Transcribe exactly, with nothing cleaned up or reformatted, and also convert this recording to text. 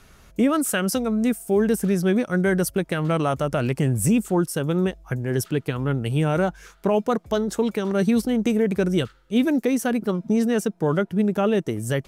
Even Samsung अपनी fold series में भी अंडर डिस्प्ले कैमरा लाता था, लेकिन Z Fold सेवन में अंडर डिस्प्ले कैमरा नहीं आ रहा, प्रॉपर पंच होल कैमरा ही उसने इंटीग्रेट कर दिया। इवन कई सारी कंपनीज ने ऐसे प्रोडक्ट भी निकाले थे, Z